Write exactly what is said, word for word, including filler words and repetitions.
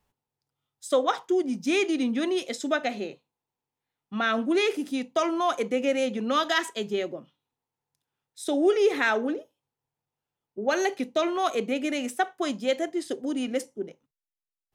so waktuuji jeeɗiɗi njoni e subaka he ma nguleeki ki tolno e degereeji nogas e jeegom so wuli haa wuli walla ki tolno e degereeji sappo e jeetati so ɓuri lesɗude